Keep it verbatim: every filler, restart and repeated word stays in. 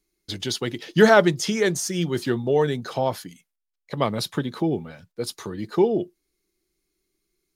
Are just waking. You're having T N C with your morning coffee. Come on, that's pretty cool, man. That's pretty cool.